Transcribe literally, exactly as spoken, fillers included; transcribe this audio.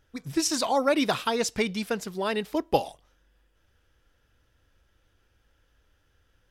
This is already the highest paid defensive line in football.